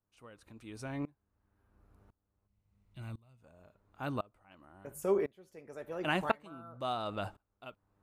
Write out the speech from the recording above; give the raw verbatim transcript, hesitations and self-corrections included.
where it's confusing. And I love it. I love Primer. That's so interesting because I feel like and Primer... I fucking love